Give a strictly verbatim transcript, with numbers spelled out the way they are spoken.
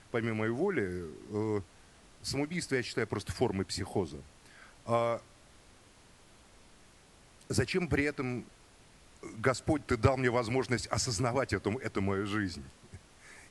помимо моей воли. Самоубийство я считаю просто формой психоза. А зачем при этом, Господь, Ты дал мне возможность осознавать эту, эту мою жизнь?